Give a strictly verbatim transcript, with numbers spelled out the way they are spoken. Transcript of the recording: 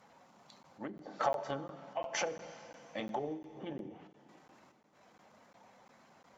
Ritz-Carlton, Optrex, and Gold Hilly.